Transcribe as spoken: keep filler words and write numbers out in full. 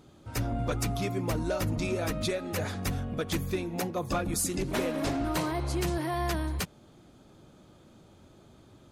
but to give you my love ndiye agenda, but you think munga value sinipenda. I don't know what you have.